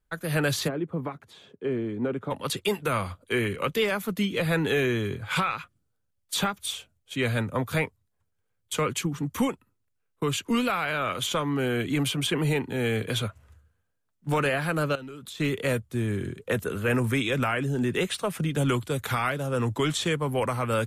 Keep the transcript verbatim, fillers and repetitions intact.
at han er særlig på vagt, øh, når det kommer til indere. Øh, og det er fordi, at han øh, har tabt, siger han, omkring tolv tusind pund hos udlejere, som, øh, jamen, som simpelthen, øh, altså, hvor det er, han har været nødt til at, øh, at renovere lejligheden lidt ekstra, fordi der har lugtet af karry, der har været nogle gulvtæpper, hvor der har været